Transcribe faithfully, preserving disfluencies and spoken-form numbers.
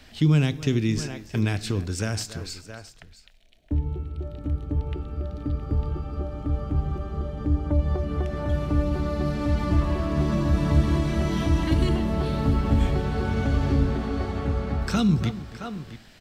human activities and natural disasters. Come, come,